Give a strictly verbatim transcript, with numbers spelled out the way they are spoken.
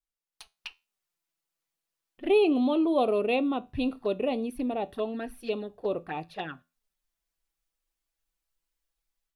Ring moluorore ma pink kod ranyisi maratong' masiemo korka acham.